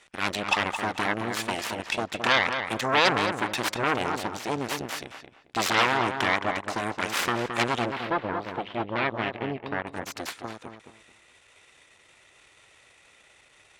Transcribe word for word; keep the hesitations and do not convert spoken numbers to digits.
Andrew Potter fell down on his face and appealed to God and to Randy for testimonials of his innocency. Desiring that God would declare by some evident evidence that he had not made any plot against his father.